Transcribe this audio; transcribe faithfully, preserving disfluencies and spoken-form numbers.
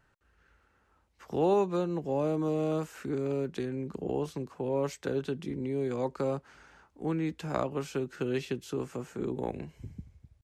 Probenräume für den großen Chor stellte die New Yorker Unitarische Kirche zur Verfügung.